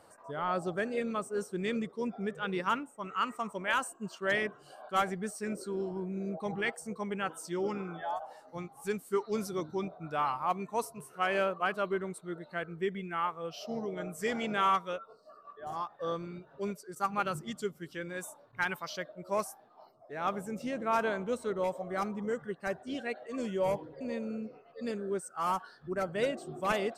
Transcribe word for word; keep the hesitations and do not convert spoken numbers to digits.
Ja, also wenn irgendwas ist, wir nehmen die Kunden mit an die Hand, von Anfang, vom ersten Trade quasi bis hin zu komplexen Kombinationen, ja, und sind für unsere Kunden da, haben kostenfreie Weiterbildungsmöglichkeiten, Webinare, Schulungen, Seminare, ja, ähm, und ich sag mal, das i-Tüpfelchen ist keine versteckten Kosten. Ja, wir sind hier gerade in Düsseldorf und wir haben die Möglichkeit, direkt in New York, in den, in den U S A oder weltweit